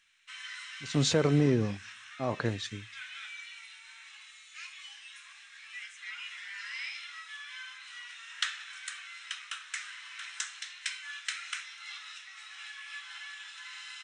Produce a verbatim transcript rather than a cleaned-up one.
Es un cernido. Ah, ok, sí.